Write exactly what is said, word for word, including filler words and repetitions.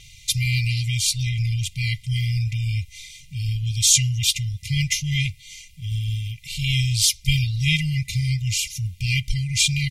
This man obviously, you know, his background uh, uh, with his service to our country. Uh, he has been a leader in Congress for bipartisan